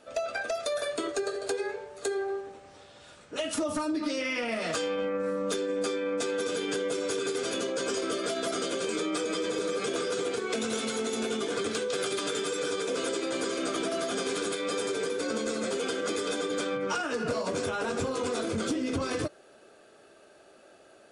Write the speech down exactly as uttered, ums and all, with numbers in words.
Let's go, family!